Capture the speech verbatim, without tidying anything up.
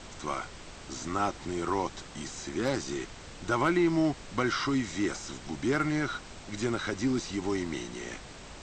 знатный род и связи давали ему большой вес в губерниях, где находилось его имение.